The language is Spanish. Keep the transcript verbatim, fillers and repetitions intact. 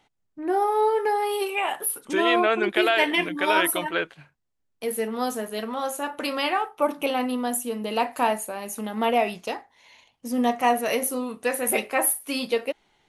No, no digas. Sí, No, no, nunca porque es la, tan nunca la vi hermosa. completa. Es hermosa, es hermosa. Primero, porque la animación de la casa es una maravilla. Es una casa, es un, pues es el castillo